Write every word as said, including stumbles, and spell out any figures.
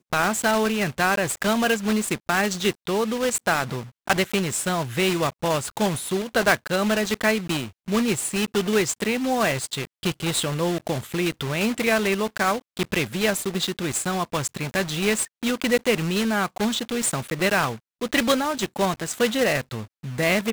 passa a orientar as câmaras municipais de todo o estado. A definição veio após consulta da Câmara de Caibi, município do Extremo Oeste, que questionou o conflito entre a lei local, que previa a substituição após trinta dias, e o que determina a Constituição Federal. O Tribunal de Contas foi direto. Deve